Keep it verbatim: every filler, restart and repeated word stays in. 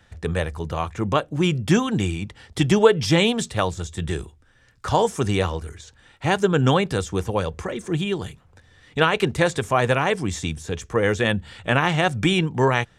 the medical doctor, but we do need to do what James tells us to do. Call for the elders. Have them anoint us with oil. Pray for healing. You know, I can testify that I've received such prayers, and, and I have been miraculous.